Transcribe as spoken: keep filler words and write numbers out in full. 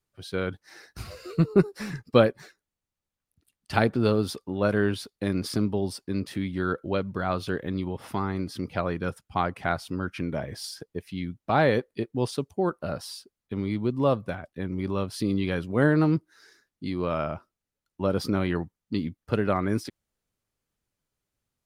episode. But type those letters and symbols into your web browser and you will find some Cali Death Podcast merchandise. If you buy it, it will support us, and we would love that. And we love seeing you guys wearing them. You uh, let us know you're, you put it on Instagram.